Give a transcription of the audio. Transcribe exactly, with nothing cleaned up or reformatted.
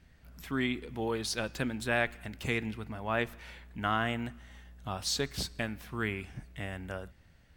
Three boys, uh, Tim and Zach, and Caden's with my wife, nine, uh, six, and three. And uh,